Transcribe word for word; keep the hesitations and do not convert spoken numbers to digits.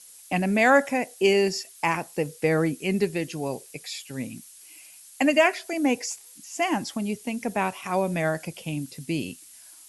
And America is at the very individual extreme. And it actually makes sense when you think about how America came to be.